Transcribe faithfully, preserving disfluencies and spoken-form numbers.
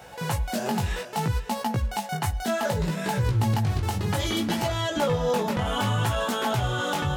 Baby girl, oh,